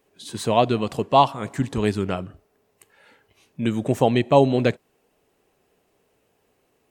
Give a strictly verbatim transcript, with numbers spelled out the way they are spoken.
Ce sera de votre part un culte raisonnable. Ne vous conformez pas au monde actuel.